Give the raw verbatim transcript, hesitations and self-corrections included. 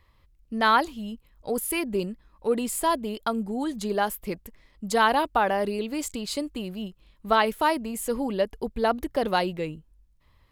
ਨਾਲ ਹੀ ਉਸੇ ਦਿਨ ਉੜੀਸਾ ਦੇ ਅੰਗੁਲ ਜ਼ਿਲ੍ਹਾ ਸਥਿਤ ਜਾਰਾਪਾੜਾ ਰੇਲਵੇ ਸਟੇਸ਼ਨ ਤੇ ਵੀ ਵਾਈ ਫਾਈ ਦੀ ਸਹੂਲਤ ਉਪਲਬਧ ਕਰਵਾਈ ਗਈ।